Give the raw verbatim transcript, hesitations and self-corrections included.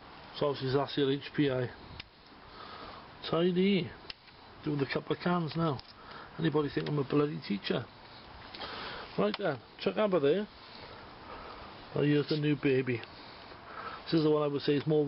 So this is acid H P A. Tidy. Doing the couple of cans now. Anybody think I'm a bloody teacher? Right then, chuck Abba there. I used a new baby. This is the one I would say is more